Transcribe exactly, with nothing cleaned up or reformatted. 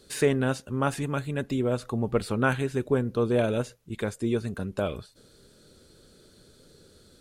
escenas más imaginativas como personajes de cuentos de hadas y castillos encantados.